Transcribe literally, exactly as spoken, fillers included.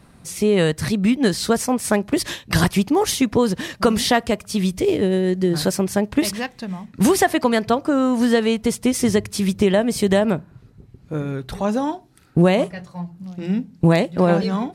C'est euh, Tribune soixante-cinq plus, gratuitement je suppose, comme chaque activité euh, de ouais. soixante-cinq plus. Exactement. Vous, ça fait combien de temps que vous avez testé ces activités-là, messieurs, dames ? euh, Trois ans. Ouais. Quatre ans. Ouais. Mmh. Ouais. ouais. Trois ans.